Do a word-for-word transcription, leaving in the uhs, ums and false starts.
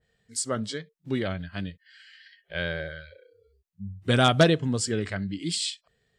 bence bu yani. Hani e, beraber yapılması gereken bir iş.